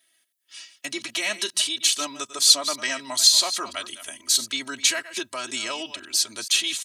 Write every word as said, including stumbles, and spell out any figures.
And he began to teach them that the Son of Man must suffer many things and be rejected by the elders and the chief